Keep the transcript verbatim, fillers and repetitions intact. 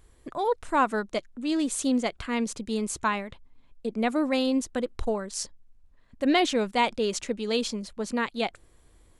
An old proverb that really seems at times to be inspired. It never rains, but it pours. The measure of that day's tribulations was not yet